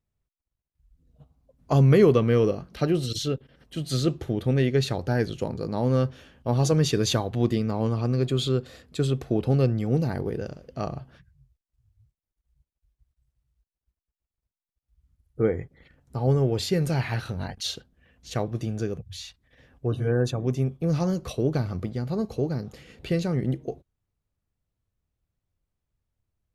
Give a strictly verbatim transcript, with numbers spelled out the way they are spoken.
啊，没有的，没有的，它就只是就只是普通的一个小袋子装着，然后呢，然后它上面写的小布丁，然后呢，它那个就是就是普通的牛奶味的，呃，对，然后呢，我现在还很爱吃小布丁这个东西，我觉得小布丁，因为它那个口感很不一样，它那口感偏向于你我